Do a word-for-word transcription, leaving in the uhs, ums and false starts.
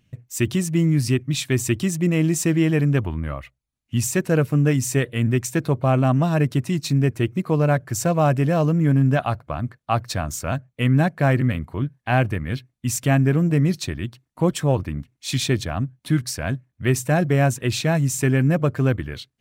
sekiz bin yüz yetmiş ve sekiz bin elli seviyelerinde bulunuyor. Hisse tarafında ise endekste toparlanma hareketi içinde teknik olarak kısa vadeli alım yönünde Akbank, Akçansa, Emlak Gayrimenkul, Erdemir, İskenderun Demirçelik, Koç Holding, Şişecam, Türksel, Vestel Beyaz Eşya hisselerine bakılabilir.